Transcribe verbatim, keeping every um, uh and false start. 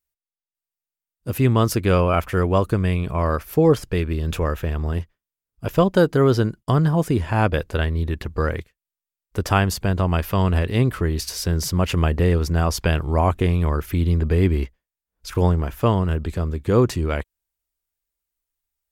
A few months ago, after welcoming our fourth baby into our family, I felt that there was an unhealthy habit that I needed to break. The time spent on my phone had increased since much of my day was now spent rocking or feeding the baby. Scrolling my phone had become the go-to activity.